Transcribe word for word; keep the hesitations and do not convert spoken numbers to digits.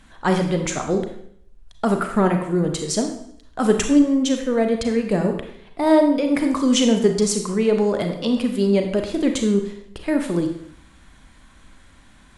I had been troubled of a chronic rheumatism, of a twinge of hereditary gout, and in conclusion of the disagreeable and inconvenient but hitherto carefully